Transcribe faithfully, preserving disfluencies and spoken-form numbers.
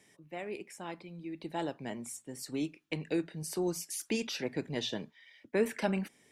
Very exciting new developments this week in open source speech recognition, both coming